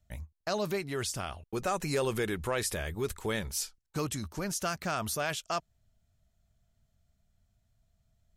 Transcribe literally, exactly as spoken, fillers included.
Elevate your style without the elevated price tag with Quince. Go to quince dot com slash up.